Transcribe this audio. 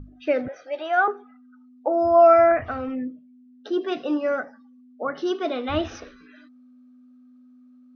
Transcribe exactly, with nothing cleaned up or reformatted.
share this video, or um, keep it in your, or keep it a nice